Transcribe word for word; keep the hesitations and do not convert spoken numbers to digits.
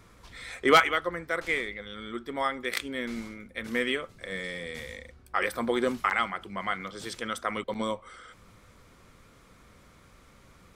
Iba, iba a comentar que en el último gank de Jhin en, en medio eh, había estado un poquito empanado Matumbamán. No sé si es que no está muy cómodo.